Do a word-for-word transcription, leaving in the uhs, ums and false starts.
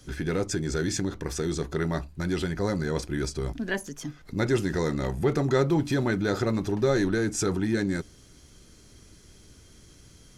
Федерации независимых профсоюзов Крыма. Надежда Николаевна, я вас приветствую. Здравствуйте. Надежда Николаевна, в этом году темой для охраны труда является влияние